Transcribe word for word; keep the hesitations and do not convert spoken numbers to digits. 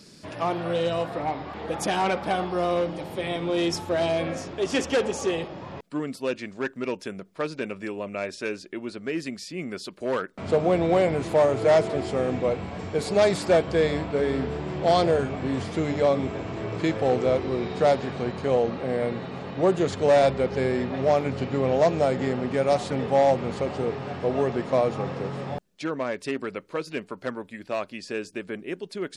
Unreal, from the town of Pembroke, the families, friends. It's just good to see. Bruins legend Rick Middleton, the president of the alumni, says it was amazing seeing the support. It's a win-win as far as that's concerned, but it's nice that they, they honor these two young people that were tragically killed, and we're just glad that they wanted to do an alumni game and get us involved in such a, a worthy cause like this. Jeremiah Tabor, the president for Pembroke Youth Hockey, says they've been able to